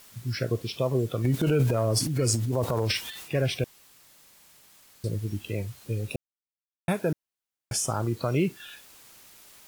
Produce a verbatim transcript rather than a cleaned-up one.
újságot is tavaly óta működött, de az igazi hivatalos kereskedelmi tizenötödikén lehet számítani.